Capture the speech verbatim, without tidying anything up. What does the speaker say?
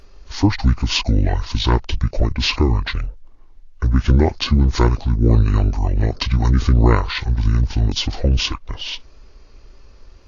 The first week of school life is apt to be quite discouraging, and we cannot too emphatically warn the young girl not to do anything rash under the influence of homesickness.